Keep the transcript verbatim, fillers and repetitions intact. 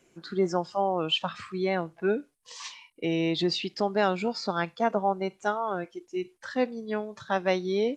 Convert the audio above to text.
Tous les enfants, heu, je farfouillais un peu et je suis tombée un jour sur un cadre en étain, heu, qui était très mignon, travaillé